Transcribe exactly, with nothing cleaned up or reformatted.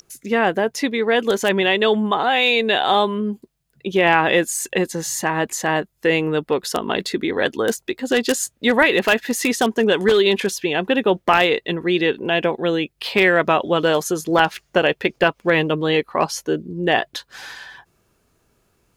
Yeah, that To Be Read list, I mean, I know mine, um yeah, it's it's a sad, sad thing, the books on my To Be Read list, because I just you're right, if I p see something that really interests me, I'm gonna go buy it and read it, and I don't really care about what else is left that I picked up randomly across the net.